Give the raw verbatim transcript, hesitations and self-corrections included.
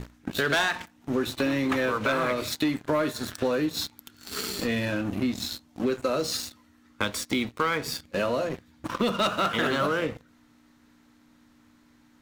They're back. We're staying at We're uh, Steve Price's place, and he's with us. That's Steve Price. L A In L A